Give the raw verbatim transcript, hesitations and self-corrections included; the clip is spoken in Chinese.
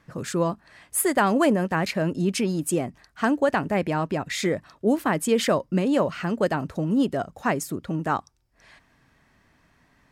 后说，四党未能达成一致意见，韩国党代表表示无法接受没有韩国党同意的快速通道。